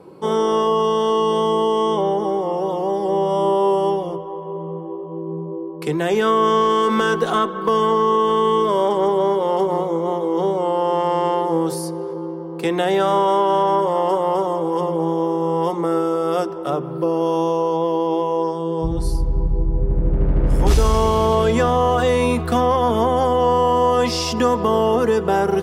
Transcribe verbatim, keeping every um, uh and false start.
که نیامد عباس، که نیامد عباس. خدایا ای کاش دوباره بر